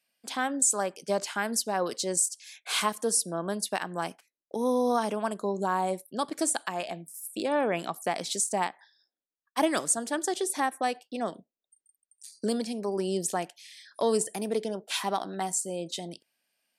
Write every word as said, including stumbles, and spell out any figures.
Times like there are times where I would just have those moments where I'm like, oh, I don't want to go live. Not because I am fearing of that. It's just that, I don't know, sometimes I just have like, you know, limiting beliefs like, oh, is anybody going to care about a message? And